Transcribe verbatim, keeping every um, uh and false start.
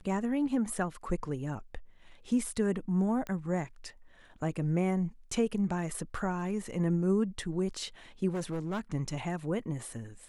Gathering himself quickly up, he stood more erect, like a man taken by surprise in a mood to which he was reluctant to have witnesses.